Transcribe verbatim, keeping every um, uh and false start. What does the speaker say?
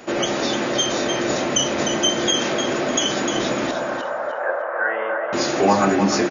four hundred sixty.